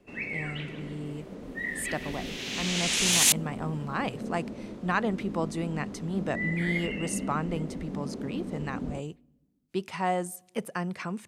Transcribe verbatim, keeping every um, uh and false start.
and we step away. I mean, I've seen that in my own life, like not in people doing that to me, but me responding to people's grief in that way because it's uncomfortable.